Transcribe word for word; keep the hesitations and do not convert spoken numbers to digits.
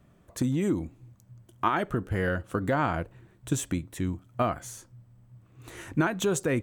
to you. I prepare for God to speak to us. Not just a